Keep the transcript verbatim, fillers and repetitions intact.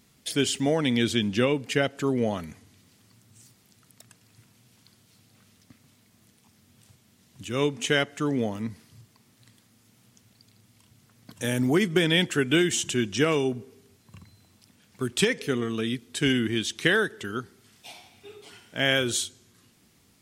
This morning is in Job chapter one. Job chapter one. And we've been introduced to Job, particularly to his character, as